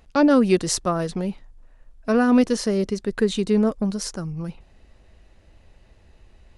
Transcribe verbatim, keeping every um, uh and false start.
I know you despise me. Allow me to say it is because you do not understand me.